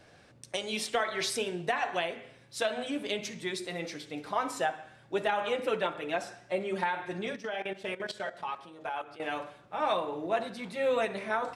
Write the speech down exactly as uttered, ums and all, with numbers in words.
and you start your scene that way, suddenly you've introduced an interesting concept without info dumping us, and you have the new Dragon Tamer start talking about, you know, oh, what did you do, and how